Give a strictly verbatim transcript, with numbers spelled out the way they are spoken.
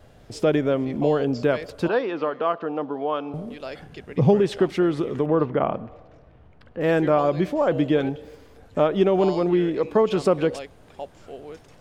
Study them more in depth. Today is our doctrine number one, the Holy Scriptures, the Word of God. And uh, before I begin, uh, you know, when, when we approach a subject